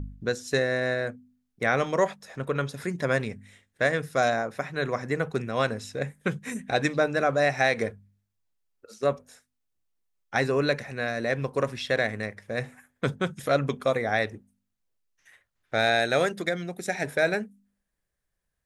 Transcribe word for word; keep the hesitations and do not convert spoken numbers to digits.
بس آه، يعني لما رحت احنا كنا مسافرين تمانية، فاهم؟ ف... فاحنا لوحدنا كنا ونس، فاهم؟ قاعدين بقى بنلعب اي حاجة. بالظبط. عايز اقول لك احنا لعبنا كرة في الشارع هناك، فاهم؟ في قلب القرية عادي. فلو انتوا جاي منكم ساحل فعلا،